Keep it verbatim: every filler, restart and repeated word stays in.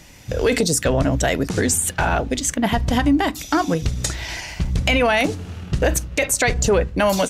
We could just go on all day with Bruce. Uh, we're just going to have to have him back, aren't we? Anyway, let's get straight to it. No one wants